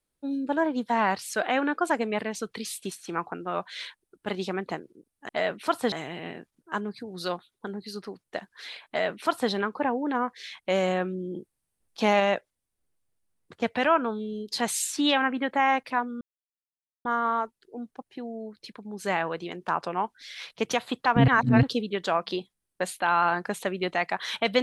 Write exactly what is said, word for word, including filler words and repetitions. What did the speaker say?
Un valore diverso. È una cosa che mi ha reso tristissima quando praticamente, eh, forse eh, hanno chiuso, hanno chiuso tutte. Eh, forse ce n'è ancora una ehm, che, che però non, cioè sì, è una videoteca, ma un po' più tipo museo è diventato, no? Che ti affittava in realtà Mhm. anche i videogiochi, questa, questa videoteca. E